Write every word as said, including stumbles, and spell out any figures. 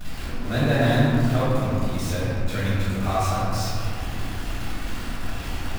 Lend a hand and help him, he said, turning to the Cossacks.